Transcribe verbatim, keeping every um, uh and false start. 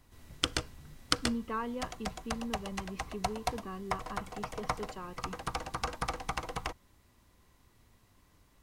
In Italia il film venne distribuito dalla Artisti Associati.